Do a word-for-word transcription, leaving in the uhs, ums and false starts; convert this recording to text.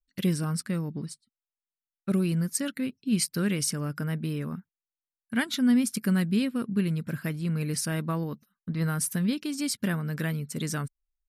Рязанская область. Руины церкви и история села Конобеево. Раньше на месте Конобеева были непроходимые леса и болота. В двенадцатом веке здесь, прямо на границе Рязанской